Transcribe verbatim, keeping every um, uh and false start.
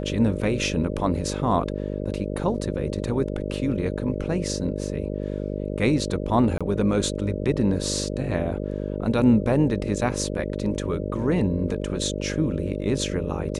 innovation upon his heart that he cultivated her with peculiar complacency, gazed upon her with a most libidinous stare, and unbended his aspect into a grin that was truly Israelite